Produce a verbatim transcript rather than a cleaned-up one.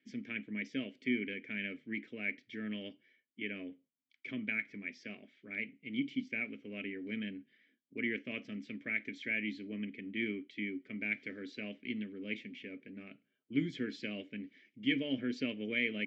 some time for myself too, to kind of recollect, journal, you know, come back to myself, right? And you teach that with a lot of your women. What are your thoughts on some practice strategies a woman can do to come back to herself in the relationship and not lose herself and give all herself away like